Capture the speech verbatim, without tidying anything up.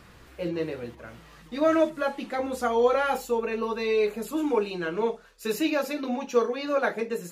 el Nene Beltrán. Y bueno, platicamos ahora sobre lo de Jesús Molina, ¿no? Se sigue haciendo mucho ruido, la gente se